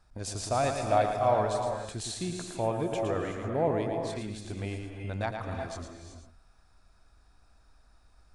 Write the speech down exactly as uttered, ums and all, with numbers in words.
In a society like ours, to seek for literary glory seems to me an anachronism.